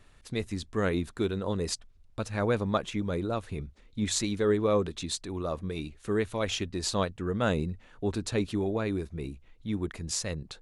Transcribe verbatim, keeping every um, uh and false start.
Smith is brave, good and honest, but however much you may love him, you see very well that you still love me, for if I should decide to remain, or to take you away with me, you would consent.